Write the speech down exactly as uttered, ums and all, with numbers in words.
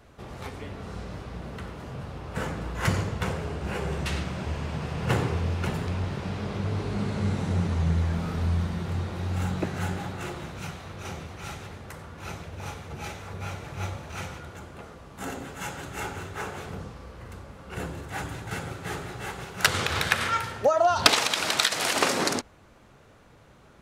Guarda!